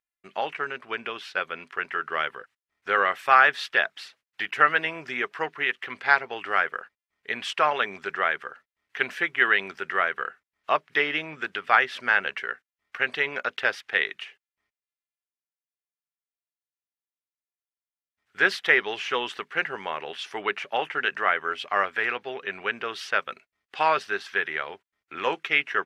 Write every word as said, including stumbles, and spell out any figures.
an alternate Windows seven printer driver. There are five steps: determining the appropriate compatible driver, installing the driver, configuring the driver, updating the device manager, printing a test page. This table shows the printer models for which alternate drivers are available in Windows seven. Pause this video, locate your